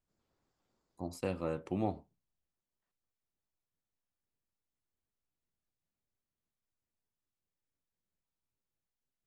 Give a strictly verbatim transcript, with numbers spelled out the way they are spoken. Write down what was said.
Cancer euh, poumon.